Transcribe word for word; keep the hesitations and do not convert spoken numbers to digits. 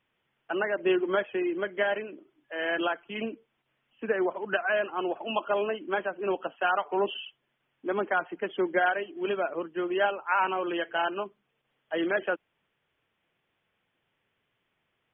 annaga dee meeshay ma gaarin laakiin sida ay wax u dhaceen aan wax u maqalnay meeshaas inuu khasaaro culus nimankaasi ka soo gaaray weliba horjoogayaal caan oo la yaqaano ay meeshaas